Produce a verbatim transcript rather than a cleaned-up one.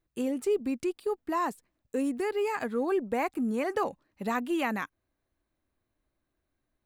L G B T Q + ᱟᱹᱭᱫᱟᱹᱨ ᱨᱮᱭᱟᱜ roll ᱵᱮᱹᱠ ᱧᱮᱞ ᱫᱚ ᱨᱟᱹᱜᱤᱭᱟᱱᱟᱜ ᱾